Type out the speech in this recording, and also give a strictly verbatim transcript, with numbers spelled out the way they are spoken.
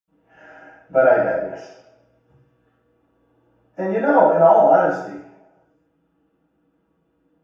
But I digress. And you know, in all honesty,